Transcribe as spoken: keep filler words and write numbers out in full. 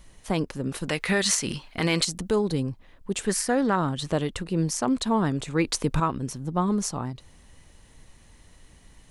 thanked them for their courtesy, and entered the building, which was so large that it took him some time to reach the apartments of the Barmecide.